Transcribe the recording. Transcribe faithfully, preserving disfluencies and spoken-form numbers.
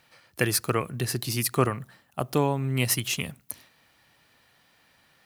tedy skoro deset tisíc korun, a to měsíčně.